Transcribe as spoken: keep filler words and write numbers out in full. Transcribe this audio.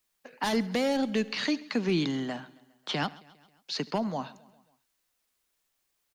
Albert de Criqueville. Tiens, c'est pour moi.